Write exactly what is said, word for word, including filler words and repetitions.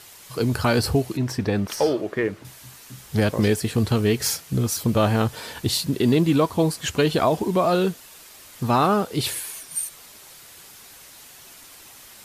im Kreis Hochinzidenz. Oh, okay. Wertmäßig unterwegs. Das von daher, ich nehme die Lockerungsgespräche auch überall wahr. Ich